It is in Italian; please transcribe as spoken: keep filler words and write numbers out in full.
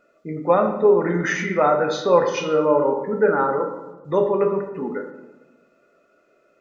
in quanto riusciva ad estorcere loro più denaro dopo le torture.